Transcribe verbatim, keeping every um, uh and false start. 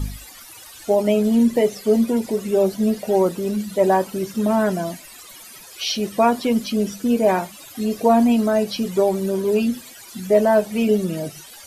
Pomenim pe Sfântul Cuvios Nicodim de la Tismana și facem cinstirea icoanei Maicii Domnului de la Vilnius.